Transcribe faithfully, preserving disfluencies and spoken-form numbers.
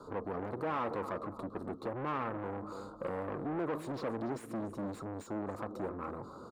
proprio allargato, fa tutti i prodotti a mano, eh, un negozio diciamo di vestiti su misura fatti a mano.